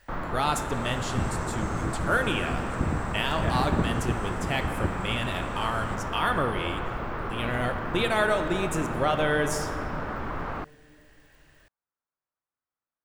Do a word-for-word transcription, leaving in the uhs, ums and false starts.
Cross dimensions to Eternia, now yeah. augmented with tech from Man-at-Arms Armory. Leonardo, Leonardo leads his brothers